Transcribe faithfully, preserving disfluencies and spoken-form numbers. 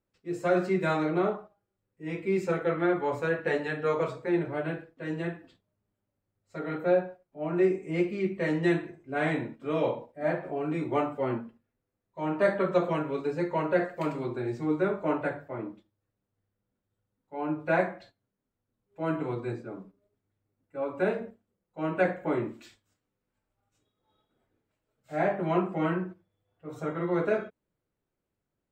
ये सारी चीज ध्यान रखना। एक ही सर्कल में बहुत सारे टेंजेंट ड्रॉ कर सकते हैं, इनफाइनाइट टेंजेंट सर्कल पे ओनली एक ही tangent line draw at only one point. Contact of the point बोलते हैं, कॉन्टैक्ट पॉइंट बोलते हैं, इसे बोलते हैं कॉन्टैक्ट पॉइंट। कॉन्टैक्ट पॉइंट बोलते हैं इसे हम, क्या बोलते हैं, contact point. Eight one point तो सर्कल को कहते हैं